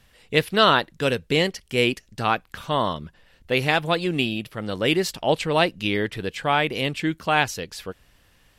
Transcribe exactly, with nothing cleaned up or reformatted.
If not, go to bent gate dot com. They have what you need, from the latest ultralight gear to the tried and true classics for